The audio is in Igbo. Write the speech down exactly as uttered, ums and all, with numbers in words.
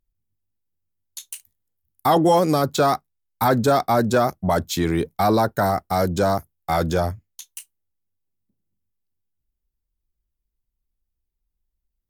Agwọ na-acha aja aja gbachiri alaka aja aja.